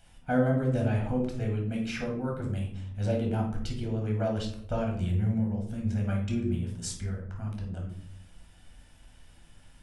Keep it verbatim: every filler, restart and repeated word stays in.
I remembered that I hoped they would make short work of me, as I did not particularly relish the thought of the innumerable things they might do to me if the spirit prompted them.